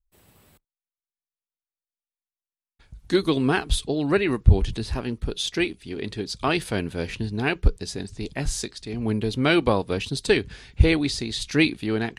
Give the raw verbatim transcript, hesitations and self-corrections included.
Google Maps, already reported as having put Street View into its iPhone version, has now put this into the S sixty and Windows Mobile versions too. Here we see Street View in action.